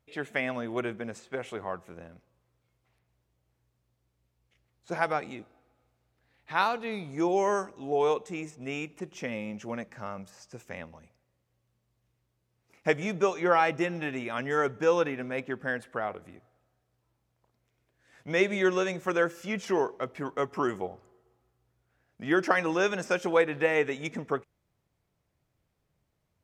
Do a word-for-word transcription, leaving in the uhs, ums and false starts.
your family would have been especially hard for them. So how about you? How do your loyalties need to change when it comes to family? Have you built your identity on your ability to make your parents proud of you? Maybe you're living for their future ap- approval. You're trying to live in such a way today that you can proclaim